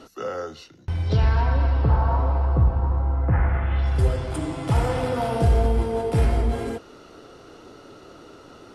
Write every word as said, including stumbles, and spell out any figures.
Fashion.